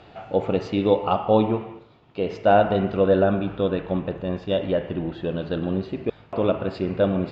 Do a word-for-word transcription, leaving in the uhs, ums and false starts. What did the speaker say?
ofrecido apoyo que está dentro del ámbito de competencia y atribuciones del municipio. La presidenta municipal